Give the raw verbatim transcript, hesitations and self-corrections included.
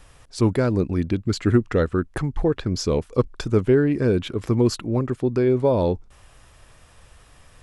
So gallantly did Mister Hoopdriver comport himself up to the very edge of the most wonderful day of all,